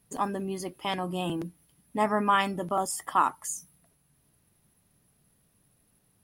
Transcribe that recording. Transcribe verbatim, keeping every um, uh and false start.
on the music panel game, Never Mind the Buzzcocks.